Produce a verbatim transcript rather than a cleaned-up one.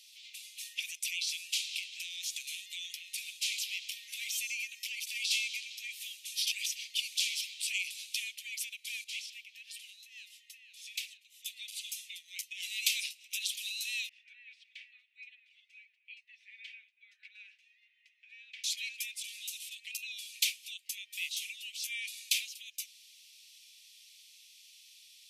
Sleep into a motherfucking nose. Fuck my bitch, you know what I'm saying? That's my